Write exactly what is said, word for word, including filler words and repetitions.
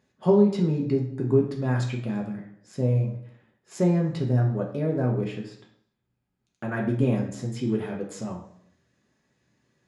Holy to me did the good master gather, saying, Say unto them whate'er thou wishest. And I began, since he would have it so.